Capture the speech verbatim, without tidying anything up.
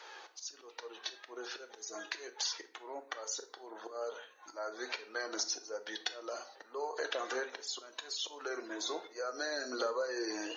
si l'autorité pourrait faire des enquêtes qui pourront passer pour voir la vie que mènent ces habitants-là. L'eau est en train de sointer sous leur maison. Il y a même là-bas